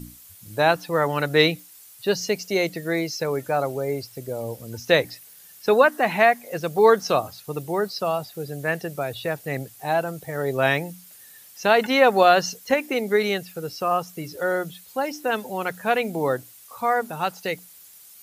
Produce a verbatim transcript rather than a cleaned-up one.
That's where I want to be. Just sixty-eight degrees, so we've got a ways to go on the steaks. So what the heck is a board sauce? Well, the board sauce was invented by a chef named Adam Perry Lang. His idea was, take the ingredients for the sauce, these herbs, place them on a cutting board, carve the hot steak